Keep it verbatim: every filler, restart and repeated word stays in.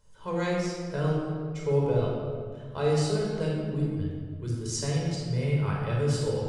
Horace L. Traubel. I assert that Whitman was the sanest man I ever saw.